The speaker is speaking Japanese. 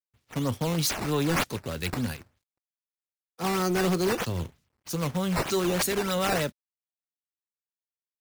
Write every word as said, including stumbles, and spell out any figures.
その本質を癒すことはできない。ああ、なるほどね。そう。その本質を癒せるのは、やっ